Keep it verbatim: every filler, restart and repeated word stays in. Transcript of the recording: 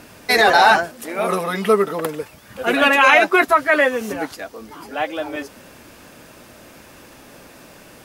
ఇంట్లో పెట్టుకోండి ఆయన కూడా తొక్కలేదండి బ్లాక్